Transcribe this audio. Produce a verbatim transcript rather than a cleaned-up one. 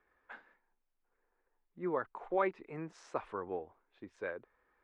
"You are quite insufferable," she said.